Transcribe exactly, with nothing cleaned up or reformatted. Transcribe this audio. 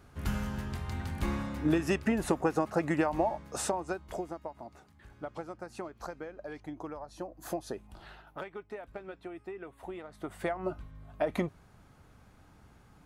Les épines sont présentes régulièrement sans être trop importantes. La présentation est très belle avec une coloration foncée. Récolté à pleine maturité, le fruit reste ferme avec une